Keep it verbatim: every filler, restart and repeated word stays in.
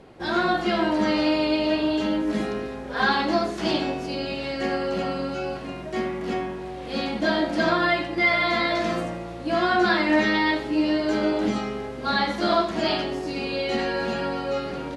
Of your wings, I will sing to you. In the darkness, you're my refuge. My soul clings to you.